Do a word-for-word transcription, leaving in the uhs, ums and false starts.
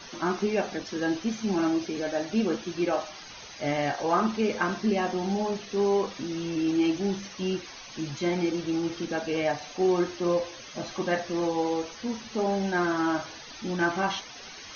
Anche io apprezzo tantissimo la musica dal vivo e ti dirò, eh, ho anche ampliato molto i miei gusti, i generi di musica che ascolto, ho scoperto tutta una, una fascia